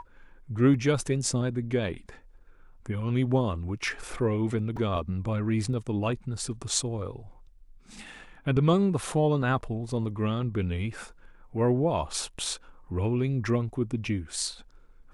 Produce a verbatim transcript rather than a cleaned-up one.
grew just inside the gate, the only one which throve in the garden by reason of the lightness of the soil. And among the fallen apples on the ground beneath were wasps rolling drunk with the juice.